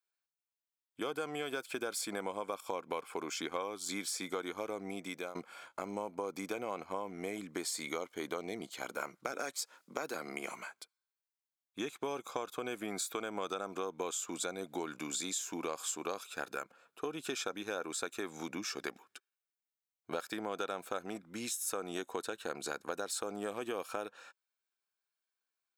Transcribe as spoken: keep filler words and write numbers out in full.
یادم میآید که در سینماها و خاربار فروشی‌ها زیر سیگاری‌ها را می‌دیدم، اما با دیدن آنها میل به سیگار پیدا نمی‌کردم. برعکس بدم می‌آمد. یک بار کارتون وینستون مادرم را با سوزن گلدوزی سوراخ سوراخ کردم، طوری که شبیه عروسک وودو شده بود. وقتی مادرم فهمید بیست ثانیه کتکم زد و در ثانیه‌های آخر